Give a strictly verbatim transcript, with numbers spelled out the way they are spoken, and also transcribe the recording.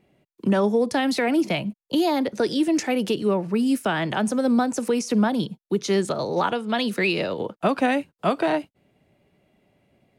No hold times or anything. And they'll even try to get you a refund on some of the months of wasted money, which is a lot of money for you. Okay, okay.